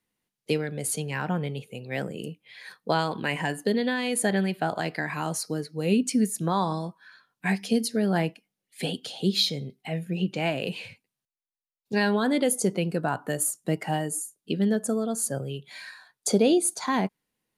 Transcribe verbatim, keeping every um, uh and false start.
they were missing out on anything really. While my husband and I suddenly felt like our house was way too small, our kids were like vacation every day. And I wanted us to think about this because even though it's a little silly, today's tech